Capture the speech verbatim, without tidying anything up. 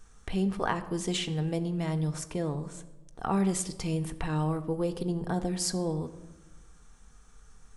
painful acquisition of many manual skills, the artist attains the power of awakening other souls.